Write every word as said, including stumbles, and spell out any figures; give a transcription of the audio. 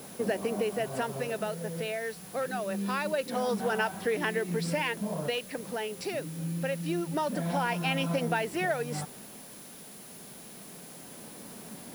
Because I think they said something about the fares, or no, if highway tolls went up three hundred percent, they'd complain too. But if you multiply anything by zero, you